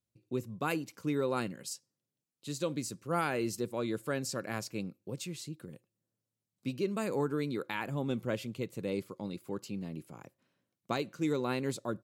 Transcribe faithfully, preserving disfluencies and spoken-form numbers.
with Bite clear aligners. Just don't be surprised if all your friends start asking, what's your secret? Begin by ordering your at-home impression kit today for only fourteen ninety-five dollars. Bite clear aligners are